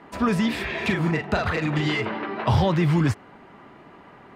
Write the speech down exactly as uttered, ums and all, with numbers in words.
explosif que vous n'êtes pas prêt d'oublier. Rendez-vous le